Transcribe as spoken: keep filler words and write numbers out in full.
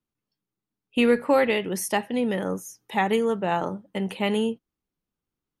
He recorded with Stephanie Mills, Patti LaBelle and Kenny Chesney.